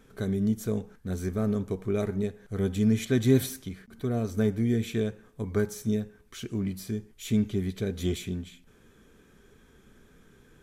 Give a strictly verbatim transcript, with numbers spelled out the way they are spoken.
kamienicą nazywaną popularnie rodziny Śledziewskich, która znajduje się obecnie przy ulicy Sienkiewicza dziesięć.